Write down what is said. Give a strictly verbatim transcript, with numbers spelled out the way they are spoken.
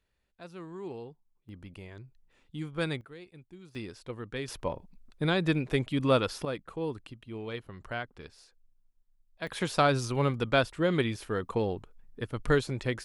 As a rule, you began, you've been a great enthusiast over baseball, and I didn't think you'd let a slight cold keep you away from practice. Exercise is one of the best remedies for a cold. If a person takes